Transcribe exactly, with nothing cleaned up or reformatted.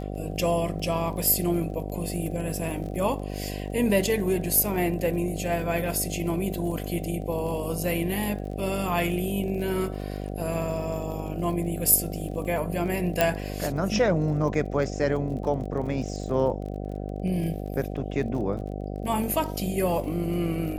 Giorgia, questi nomi un po' così per esempio, e invece lui giustamente mi diceva i classici nomi turchi tipo Zeynep, Aylin, uh, nomi di questo tipo che ovviamente eh, non c'è uno che può essere un compromesso mm. per tutti e due. No, infatti io mh,